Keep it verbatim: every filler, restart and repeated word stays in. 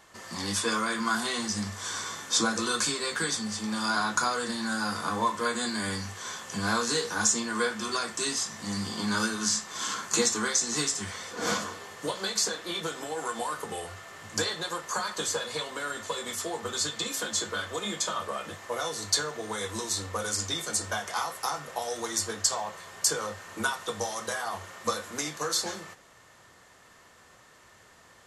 And it fell right in my hands, and it's like a little kid at Christmas, you know. I, I caught it, and uh, I walked right in there, and you know, that was it. I seen the ref do like this, and you know, it was, I guess the rest is history. What makes it even more remarkable, they had never practiced that Hail Mary play before, but as a defensive back, what are you taught, Rodney? Well, that was a terrible way of losing, but as a defensive back, I've, I've always been taught to knock the ball down. But me personally,